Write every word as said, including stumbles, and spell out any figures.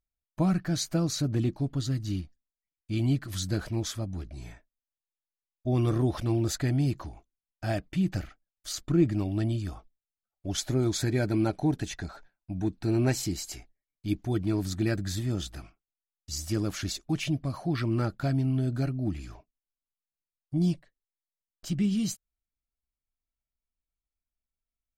Парк остался далеко позади, и Ник вздохнул свободнее. Он рухнул на скамейку, а Питер вспрыгнул на нее, устроился рядом на корточках, будто на насесте, и поднял взгляд к звездам, сделавшись очень похожим на каменную горгулью. «Ник, тебе есть